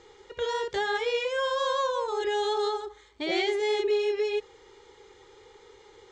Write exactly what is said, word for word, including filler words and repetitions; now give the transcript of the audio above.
Plata y oro es de mi vida.